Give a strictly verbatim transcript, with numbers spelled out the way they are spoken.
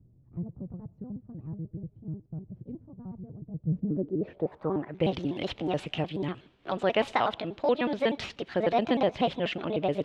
Eine Kooperation von R B B vierundzwanzig Inforadio und der Technologiestiftung Berlin. Ich bin Jessica Wiener. Unsere Gäste auf dem Podium sind die Präsidentin der Technischen Universität